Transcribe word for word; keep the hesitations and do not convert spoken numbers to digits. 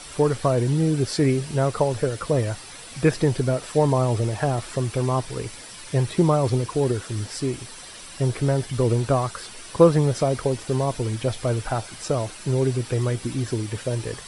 fortified a new city now called Heraclea, distant about four miles and a half from Thermopylae, and two miles and a quarter from the sea, and commenced building docks, closing the side towards Thermopylae just by the pass itself, in order that they might be easily defended.